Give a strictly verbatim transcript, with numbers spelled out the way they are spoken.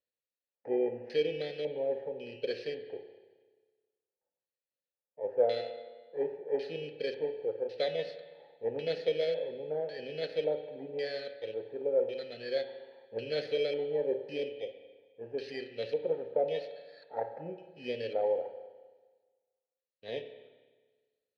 pun ser humano no es omnipresente. O sea, es, es omnipresente. O sea, estamos en una sola, en una, en una sola línea, por decirlo de alguna manera, en una sola línea de tiempo. Es decir, nosotros estamos aquí y en el ahora. ¿Eh?